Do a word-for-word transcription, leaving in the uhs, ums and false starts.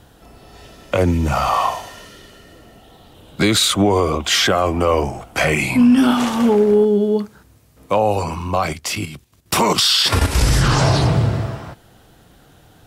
And now, this world shall know pain. No. Almighty push.